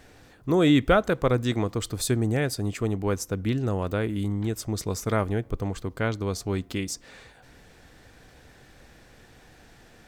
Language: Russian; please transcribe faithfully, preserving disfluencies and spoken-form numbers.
Ну и пятая парадигма, то, что все меняется, ничего не бывает стабильного, да, и нет смысла сравнивать, потому что у каждого свой кейс.